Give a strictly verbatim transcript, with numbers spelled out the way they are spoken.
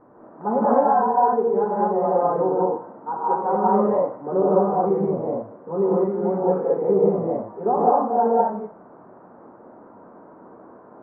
महिला अधिकारी ध्यान देने वाले लोग आपके सामने मनोरम अभी भी है, सोनी होनी बोल के गई है।